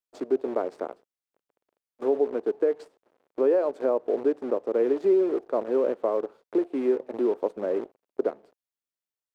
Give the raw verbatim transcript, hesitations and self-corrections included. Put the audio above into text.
button bij staat. Bijvoorbeeld met de tekst, wil jij ons helpen om dit en dat te realiseren? Dat kan heel eenvoudig. Klik hier en doe alvast mee. Bedankt.